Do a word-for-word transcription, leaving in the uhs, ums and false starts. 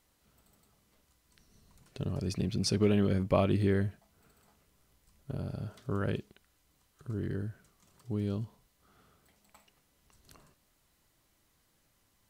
Don't know why these names didn't stick, but anyway, I have body here. Uh, right rear wheel.